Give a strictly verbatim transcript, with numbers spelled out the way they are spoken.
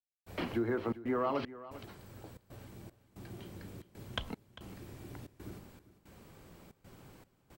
Did you hear from urology? Urology?